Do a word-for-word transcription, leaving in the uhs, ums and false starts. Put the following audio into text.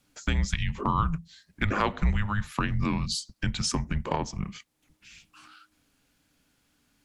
things that you've heard, and how can we reframe those into something positive?